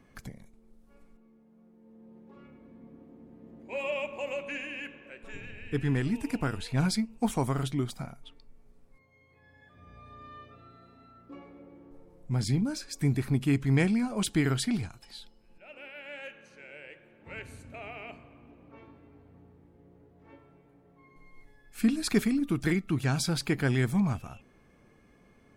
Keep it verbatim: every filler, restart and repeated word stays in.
그때 επιμελείται και παρουσιάζει ο Θόδωρος Λουστάς. Μαζί μας στην τεχνική επιμέλεια ο Σπύρος Ηλιάδης. Φίλες και φίλοι του Τρίτου, γεια σας και καλή εβδομάδα.